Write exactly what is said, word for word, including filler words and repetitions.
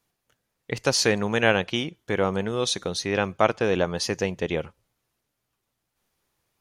Estas se enumeran aquí, pero a menudo se consideran parte de la meseta interior.